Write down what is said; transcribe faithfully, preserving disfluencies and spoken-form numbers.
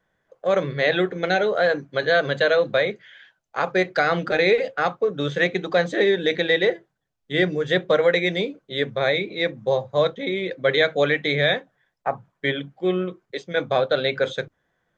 और मैं लूट मना रहा हूँ, अ, मजा मचा रहा हूँ भाई। आप एक काम करें, आप दूसरे की दुकान से लेके ले ले। ये मुझे परवड़ेगी नहीं ये भाई, ये बहुत ही बढ़िया क्वालिटी है। आप बिल्कुल इसमें भावताल नहीं कर सकते।